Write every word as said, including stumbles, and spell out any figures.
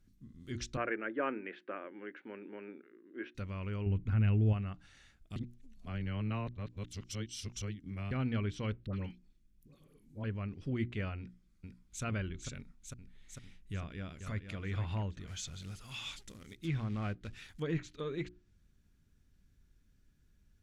yksi tarina Jannista. Yksi mun, mun ystävä oli ollut hänen luona. Janni oli soittanut aivan huikean sävellyksen. Ja, ja kaikki oli ihan haltioissaan sillä, että oh, toi on ihanaa, että eikö, eikö